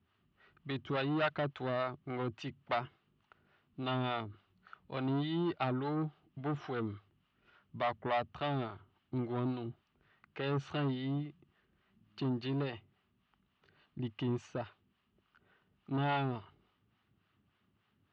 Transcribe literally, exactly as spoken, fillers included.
Betuai akatua ngotikpa na oni alo bofuem bakulatra nguanu kesran yi tchenjele likensa na